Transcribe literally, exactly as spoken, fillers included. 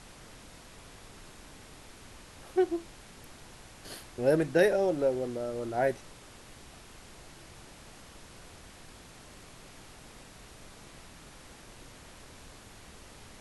وهي متضايقة ولا ولا ولا عادي؟